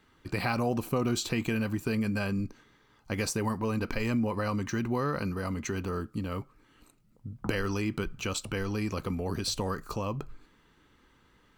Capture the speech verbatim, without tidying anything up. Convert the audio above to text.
They had all the photos taken and everything, and then I guess they weren't willing to pay him what Real Madrid were, and Real Madrid are, you know, barely, but just barely, like a more historic club.